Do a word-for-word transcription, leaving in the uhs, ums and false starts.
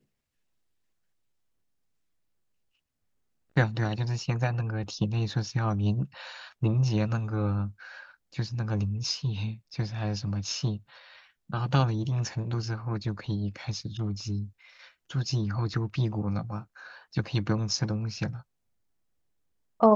对啊，对啊，就是先在那个体内说是要凝凝结那个，就是那个灵气，就是还是什么气，然后到了一定程度之后就可以开始筑基，筑基以后就辟谷了嘛，就可以不用吃东西了。